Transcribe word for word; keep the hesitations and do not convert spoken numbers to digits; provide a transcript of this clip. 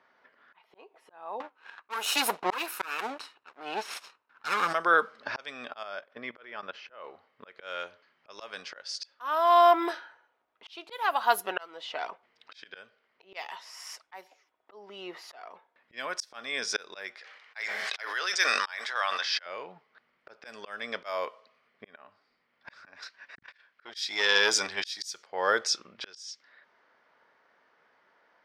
I think so. Well, she's a boyfriend, at least. I don't remember having uh, anybody on the show, like a, a love interest. Um, she did have a husband on the show. She did? Yes, I believe so. You know what's funny is that, like, I I really didn't mind her on the show, but then learning about, you know, who she is and who she supports, just,